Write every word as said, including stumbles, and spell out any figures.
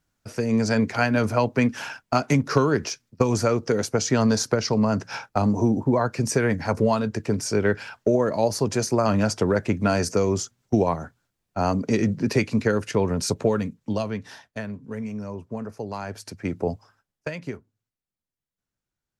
things and kind of helping uh, encourage those out there, especially on this special month, um, who, who are considering, have wanted to consider, or also just allowing us to recognize those who are um, it, taking care of children, supporting, loving, and bringing those wonderful lives to people. Thank you.